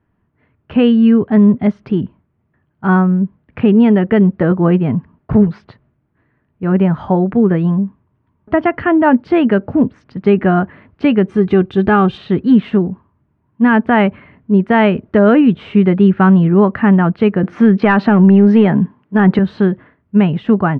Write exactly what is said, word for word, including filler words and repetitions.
K U N S T， 嗯，可以念得更德国一点 Kunst， 有一点喉部的音。大家看到这个 Kunst 这个这个字就知道是艺术。那在你在德语区的地方，你如果看到这个字加上 museum， 那就是美术馆。